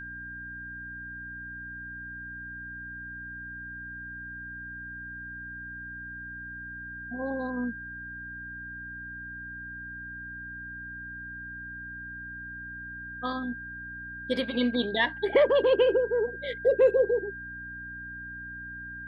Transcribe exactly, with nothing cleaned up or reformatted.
Oh. Oh, jadi pengen pindah.